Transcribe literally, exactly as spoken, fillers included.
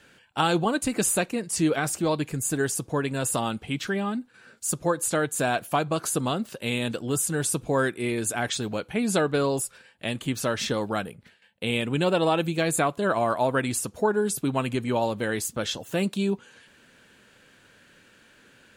I want to take a second to ask you all to consider supporting us on Patreon. Support starts at five bucks a month, and listener support is actually what pays our bills and keeps our show running. And we know that a lot of you guys out there are already supporters. We want to give you all a very special thank you.